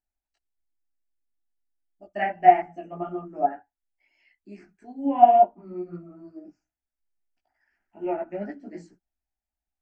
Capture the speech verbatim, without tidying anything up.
Potrebbe esserlo, ma non lo è. Il tuo, mm, allora abbiamo detto che su